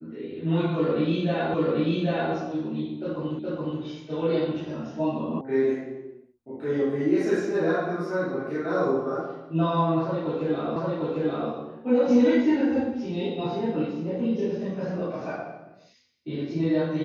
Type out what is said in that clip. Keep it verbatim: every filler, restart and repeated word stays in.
De muy colorida coloridas, muy bonito, con con mucha historia, mucho trasfondo, ¿no? Okey, okey, okey, y ese cine de arte no sale en cualquier lado, ¿verdad? No, no sale en cualquier lado, no sale en cualquier lado. Bueno, Cinemex ya lo está cine no, Cinépolis, Cinépolis ya lo está empezando a pasar. El cine de arte